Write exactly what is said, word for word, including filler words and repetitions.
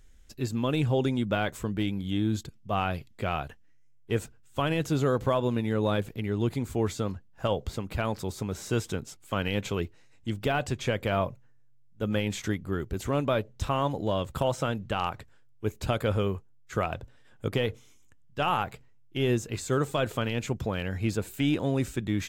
Is money holding you back from being used by God? If finances are a problem in your life and you're looking for some help, some counsel, some assistance financially, you've got to check out the Main Street Group. It's run by Tom Love, call sign Doc, with Tuckahoe Tribe. Okay, Doc is a certified financial planner. He's a fee-only fiduciary.